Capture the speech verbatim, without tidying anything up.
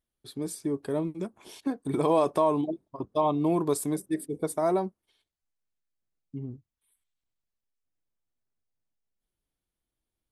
مش ميسي والكلام ده. اللي هو قطعوا الماتش وقطعوا النور بس ميسي يكسب كاس عالم. مم.